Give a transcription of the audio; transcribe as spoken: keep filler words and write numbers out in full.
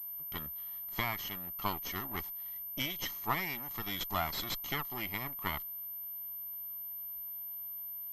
and fashion culture, with each frame for these glasses carefully handcrafted.